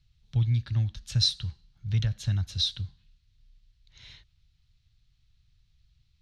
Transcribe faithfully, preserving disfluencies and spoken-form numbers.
podniknout cestu, vydat se na cestu.